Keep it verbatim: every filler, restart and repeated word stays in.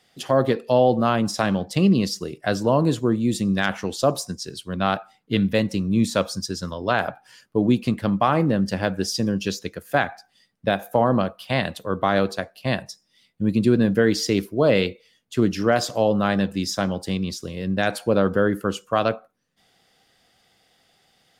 target all nine simultaneously, as long as we're using natural substances. We're not inventing new substances in the lab, but we can combine them to have the synergistic effect that pharma can't or biotech can't. And we can do it in a very safe way to address all nine of these simultaneously. And that's what our very first product